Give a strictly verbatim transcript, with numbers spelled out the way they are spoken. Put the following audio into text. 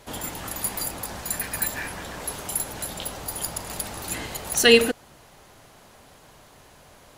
So you put